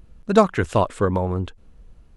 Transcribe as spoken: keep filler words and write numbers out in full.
The doctor thought for a moment.